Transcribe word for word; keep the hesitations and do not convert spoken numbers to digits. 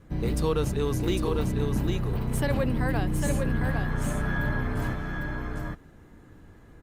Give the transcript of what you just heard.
They told us it was legal. They told us it was legal. They said it wouldn't hurt us. They said it wouldn't hurt us.